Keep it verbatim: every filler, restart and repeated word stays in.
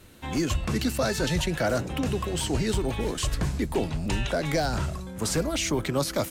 e que faz a gente encarar tudo com um sorriso no rosto e com muita garra. Você não achou que nosso café